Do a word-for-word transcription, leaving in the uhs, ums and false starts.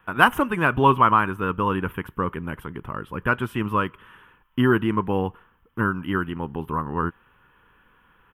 that's something that blows my mind is the ability to fix broken necks on guitars. Like that just seems like irredeemable, or irredeemable is the wrong word.